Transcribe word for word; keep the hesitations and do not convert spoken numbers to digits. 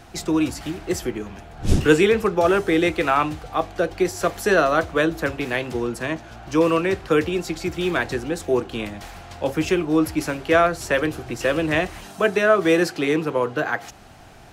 Stories की इस video में। ब्राजीलियन फुटबॉलर पेले के नाम अब तक के सबसे ज़्यादा ट्वेल्व सेवेंटी नाइन गोल्स हैं जो उन्होंने थर्टीन सिक्सटी थ्री मैचेस में स्कोर किए हैं। ऑफिशियल गोल्स की संख्या सेवन फिफ्टी सेवन है, but there are various claims about the actual